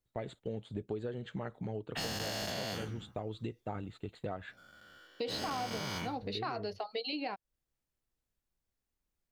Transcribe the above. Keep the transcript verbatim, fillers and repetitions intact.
Faz pontos. Depois a gente marca uma outra conversa pra ajustar os detalhes. O que, que você acha? Fechado. Não, fechado. É só me ligar.